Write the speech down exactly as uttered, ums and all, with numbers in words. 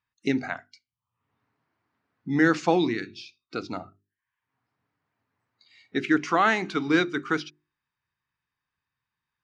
impact. Mere foliage does not. If you're trying to live the Christian